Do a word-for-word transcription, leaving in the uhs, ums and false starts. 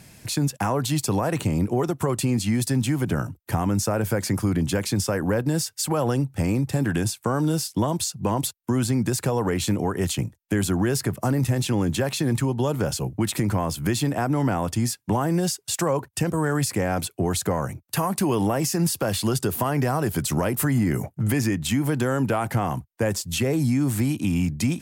Allergies to lidocaine or the proteins used in Juvederm. Common side effects include injection site redness, swelling, pain, tenderness, firmness, lumps, bumps, bruising, discoloration, or itching. There's a risk of unintentional injection into a blood vessel, which can cause vision abnormalities, blindness, stroke, temporary scabs, or scarring. Talk to a licensed specialist to find out if it's right for you. Visit Juvederm dot com. That's J U V E D